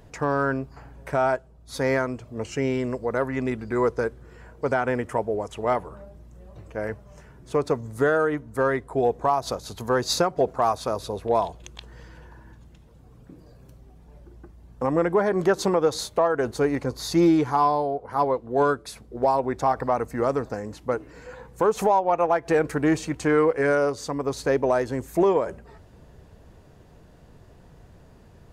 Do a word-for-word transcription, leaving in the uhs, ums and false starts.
turn, cut, sand, machine, whatever you need to do with it without any trouble whatsoever. Okay? So it's a very, very cool process. It's a very simple process as well. And I'm going to go ahead and get some of this started so you can see how, how it works while we talk about a few other things. But first of all, what I'd like to introduce you to is some of the stabilizing fluid.